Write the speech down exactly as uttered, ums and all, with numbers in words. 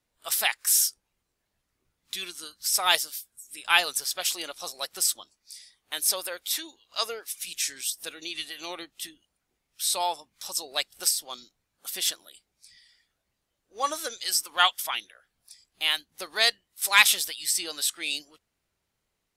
effects due to the size of the islands, especially in a puzzle like this one. And so there are two other features that are needed in order to solve a puzzle like this one efficiently. One of them is the route finder, and the red flashes that you see on the screen